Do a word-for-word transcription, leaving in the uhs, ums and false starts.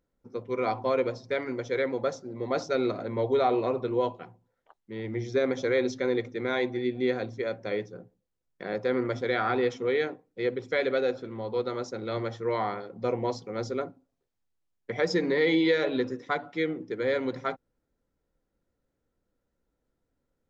التطوير العقاري، بس تعمل مشاريع ممثل ممثل موجودة على أرض الواقع، م- مش زي مشاريع الإسكان الاجتماعي دي اللي ليها الفئة بتاعتها. يعني تعمل مشاريع عالية شوية. هي بالفعل بدأت في الموضوع ده، مثلا لو مشروع دار مصر مثلا، بحيث إن هي اللي تتحكم، تبقى هي المتحكم